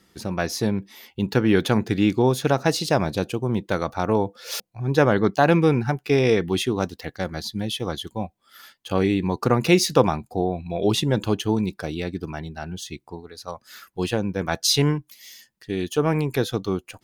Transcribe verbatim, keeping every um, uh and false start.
그래서 말씀 인터뷰 요청 드리고 수락하시자마자 조금 있다가 바로 혼자 말고 다른 분 함께 모시고 가도 될까요? 말씀해 주셔가지고 저희 뭐 그런 케이스도 많고 뭐 오시면 더 좋으니까 이야기도 많이 나눌 수 있고 그래서 모셨는데 마침 그 쪼박님께서도